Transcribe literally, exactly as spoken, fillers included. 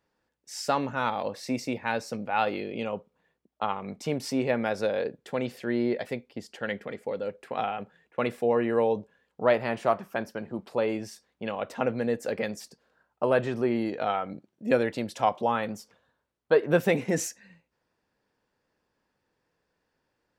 somehow CeCe has some value. You know, um, teams see him as a twenty-three, I think he's turning twenty-four though, tw- um, twenty-four-year-old right-hand shot defenseman who plays, you know, a ton of minutes against allegedly um, the other team's top lines. But the thing is,